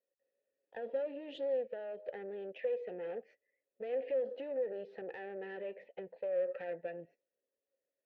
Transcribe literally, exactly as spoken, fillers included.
Although usually evolved only in trace amounts, landfills do release some aromatics and chlorocarbons.